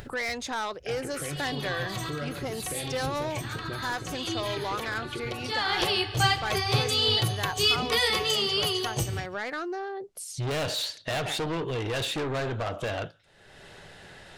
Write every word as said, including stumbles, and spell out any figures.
grandchild is a spender, you can still have control long after you die by putting that policy into a trust. Am I right on that? Yes, absolutely. Okay. Yes, you're right about that.